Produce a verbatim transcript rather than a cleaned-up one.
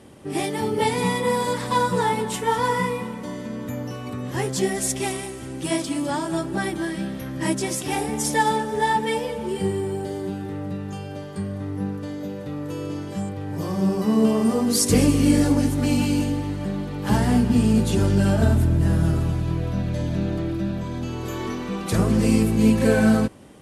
And no matter how I try, I just can't get you out of my mind. I just can't stop loving you. Oh, stay here with me, I need your love now. Don't leave me, girl.